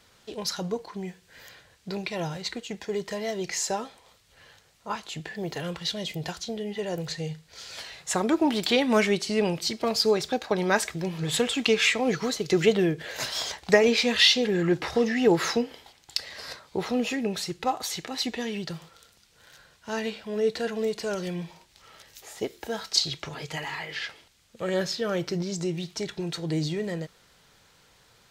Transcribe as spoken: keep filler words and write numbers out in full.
et on sera beaucoup mieux. Donc alors, est-ce que tu peux l'étaler avec ça? Ah, tu peux, mais t'as l'impression d'être une tartine de Nutella, donc c'est c'est un peu compliqué. Moi, je vais utiliser mon petit pinceau exprès pour les masques. Bon, le seul truc qui est chiant, du coup, c'est que t'es obligé de d'aller chercher le, le produit au fond, au fond du sucre, donc c'est pas, c'est pas super évident. Allez, on étale, on étale, Raymond. C'est parti pour l'étalage. Bien sûr, ils te disent d'éviter le contour des yeux, nana.